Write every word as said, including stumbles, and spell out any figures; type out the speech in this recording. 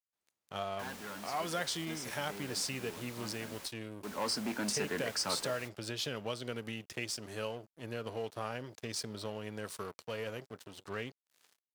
Um, I was actually happy to see that he was able to would also be take that exotic. starting position. It wasn't going to be Taysom Hill in there the whole time. Taysom was only in there for a play, I think, which was great.